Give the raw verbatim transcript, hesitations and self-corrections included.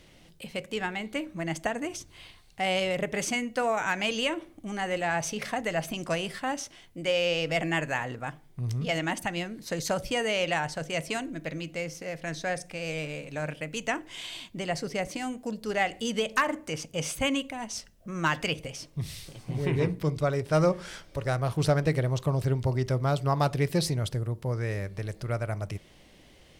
Efectivamente, buenas tardes. Eh, represento a Amelia, una de las hijas, de las cinco hijas de Bernarda Alba. Uh-huh. Y además también soy socia de la asociación, me permites, eh, François, que lo repita, de la Asociación Cultural y de Artes Escénicas Matrices. Muy bien, puntualizado, porque además justamente queremos conocer un poquito más, no a Matrices, sino a este grupo de, de lectura dramática.